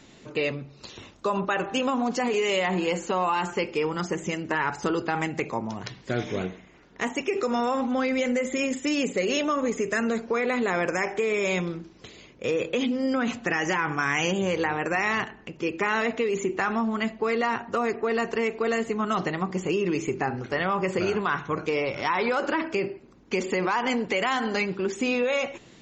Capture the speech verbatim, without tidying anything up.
porque compartimos muchas ideas y eso hace que uno se sienta absolutamente cómoda. Tal cual. Así que como vos muy bien decís, sí, seguimos visitando escuelas, la verdad que eh, es nuestra llama, es la verdad que cada vez que visitamos una escuela, dos escuelas, tres escuelas, decimos no, tenemos que seguir visitando, tenemos que seguir claro. más, porque hay otras que, que se van enterando inclusive